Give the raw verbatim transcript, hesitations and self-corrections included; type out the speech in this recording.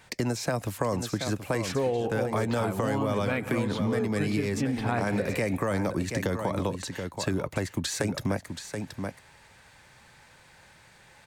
In the south of France, which is a place that I know very well. I've been many, many years. And again, growing up, we used to go quite a lot to a place called Saint Mac.